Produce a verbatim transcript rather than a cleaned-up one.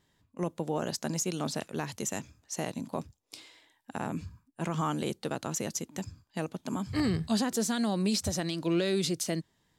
loppuvuodesta, niin silloin se lähti se, se niin kuin, ää, rahaan liittyvät asiat sitten helpottamaan. Mm. Osaatko sanoa, mistä sä niin kuin löysit sen